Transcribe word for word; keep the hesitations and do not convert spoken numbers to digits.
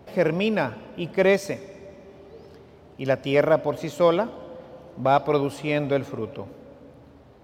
germina y crece, y la tierra por sí sola va produciendo el fruto.